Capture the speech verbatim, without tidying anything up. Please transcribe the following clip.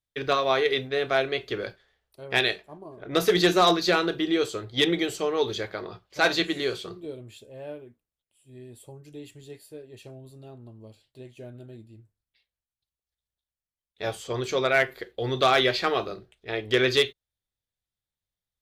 bir davayı eline vermek gibi. Evet, yani ama nasıl bir ceza alacağını biliyorsun. yirmi gün sonra olacak ama. Sadece biliyorsun. Diyorum işte, eğer e, sonucu değişmeyecekse yaşamamızın ne anlamı var? Direkt cehenneme gideyim. Ya sonuç olarak onu daha yaşamadın. Yani gelecek